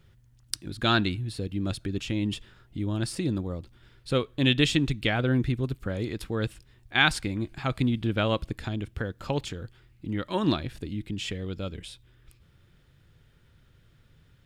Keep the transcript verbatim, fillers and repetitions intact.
It was Gandhi who said, "You must be the change you want to see in the world." So in addition to gathering people to pray, it's worth asking, how can you develop the kind of prayer culture in your own life that you can share with others?